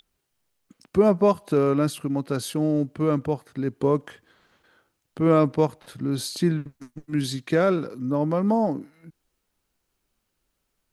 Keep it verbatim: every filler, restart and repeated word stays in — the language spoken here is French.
Peu importe euh, l'instrumentation, peu importe l'époque, peu importe le style musical, normalement,